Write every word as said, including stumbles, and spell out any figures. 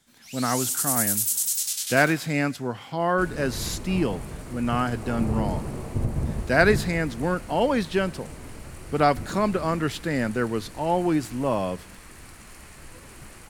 when I was crying. Daddy's hands were hard as steel when I had done wrong. Daddy's hands weren't always gentle, but I've come to understand there was always love